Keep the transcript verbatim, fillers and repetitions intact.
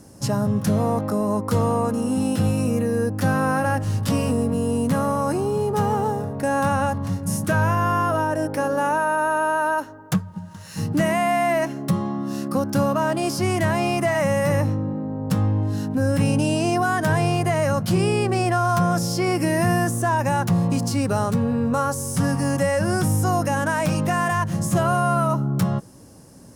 ちゃんとここにいるから君の今が伝わるからねえ言葉にしないで無理に言わないでよ君の仕草が一番まっすぐで嘘がないからそう